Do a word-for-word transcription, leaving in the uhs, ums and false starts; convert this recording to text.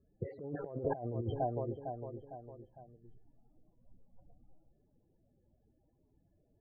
for the family, family, family, family, family.